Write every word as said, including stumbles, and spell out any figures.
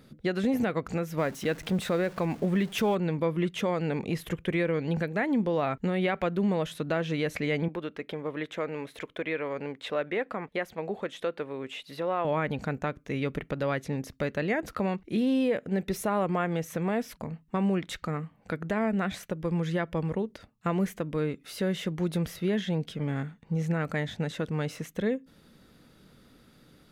Я даже не знаю, как назвать. Я таким человеком увлеченным, вовлеченным и структурированным никогда не была. Но я подумала, что даже если я не буду таким вовлеченным и структурированным человеком, я смогу хоть что-то выучить. Взяла у Ани контакты ее преподавательницы по итальянскому и написала маме смс-ку. Мамулечка, когда наши с тобой мужья помрут, а мы с тобой все еще будем свеженькими, не знаю, конечно, насчет моей сестры,